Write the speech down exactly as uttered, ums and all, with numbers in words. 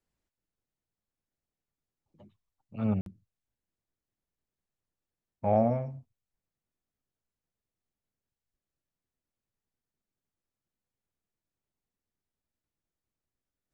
Hmm. Oh,